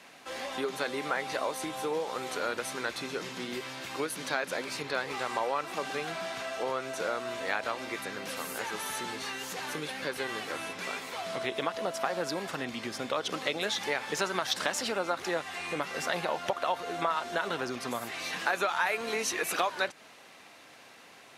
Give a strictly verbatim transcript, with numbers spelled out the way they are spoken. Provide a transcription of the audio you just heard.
wie unser Leben eigentlich aussieht so und äh, dass wir natürlich irgendwie größtenteils eigentlich hinter, hinter Mauern verbringen und ähm, ja, darum geht es in dem Song. Also es ist ziemlich, ziemlich persönlich auf jeden Fall. Okay, ihr macht immer zwei Versionen von den Videos, in Deutsch und Englisch. Ja. Ist das immer stressig oder sagt ihr, ihr macht es eigentlich auch, bockt auch mal eine andere Version zu machen? Also eigentlich, es raubt natürlich